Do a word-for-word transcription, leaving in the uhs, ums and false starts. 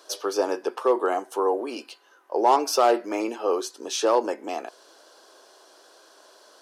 presented the program for a week alongside main host Michelle McManus.